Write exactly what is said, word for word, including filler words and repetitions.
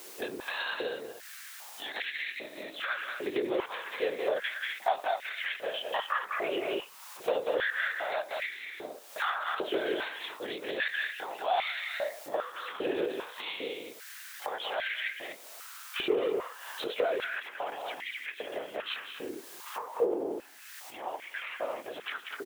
And then you try to get more in there about that position. Crazy. So there's uh, pretty good well is the first strategy. Sure. So strategy point is to reach within your mission. You know, um, as a church